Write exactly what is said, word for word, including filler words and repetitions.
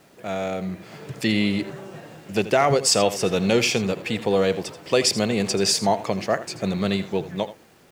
Um, the The DAO itself, so the notion that people are able to place money into this smart contract and the money will not